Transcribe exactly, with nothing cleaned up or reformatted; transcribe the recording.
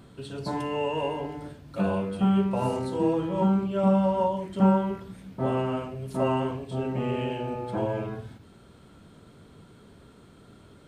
这些从高举宝座荣耀中，万方之民众。